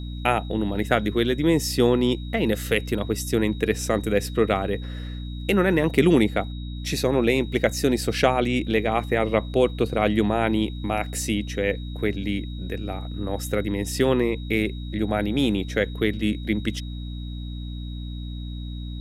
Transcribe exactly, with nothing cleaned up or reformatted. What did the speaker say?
ha un'umanità di quelle dimensioni è in effetti una questione interessante da esplorare, e non è neanche l'unica. Ci sono le implicazioni sociali legate al rapporto tra gli umani maxi, cioè quelli della nostra dimensione, e gli umani mini, cioè quelli rimpiccioliti.